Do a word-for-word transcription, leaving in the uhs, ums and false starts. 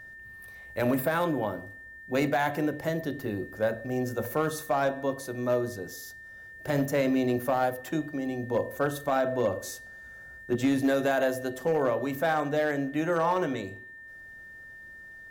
And we found one way back in the Pentateuch. That means the first five books of Moses. Pente meaning five, Tuch meaning book. First five books. The Jews know that as the Torah. We found there in Deuteronomy